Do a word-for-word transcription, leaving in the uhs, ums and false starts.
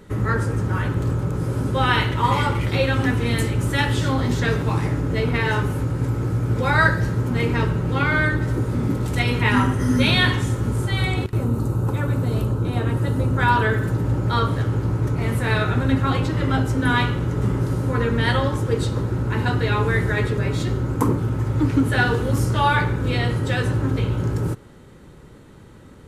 rehearsal tonight. But all eight of them have been exceptional in show choir. They have worked, they have learned, they have danced, sang, and everything, and I couldn't be prouder of them. And so I'm going to call each of them up tonight for their medals, which I hope they all wear at graduation. So we'll start with Joseph Martini.